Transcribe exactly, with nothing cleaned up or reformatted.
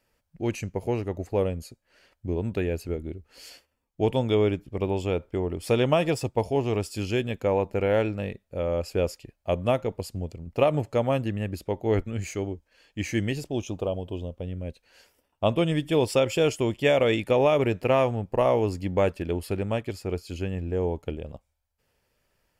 очень похоже, как у Флоренции было. Ну, то я от себя говорю. Вот он говорит, продолжает Пиоли. У Салемакерса похоже растяжение коллатеральной э, связки. Однако посмотрим. Травмы в команде меня беспокоят. Ну, еще бы. Еще и месяц получил травму, тоже надо понимать. Антонио Вителло сообщает, что у Кьяро и Калабри травмы правого сгибателя. У Салемакерса растяжение левого колена.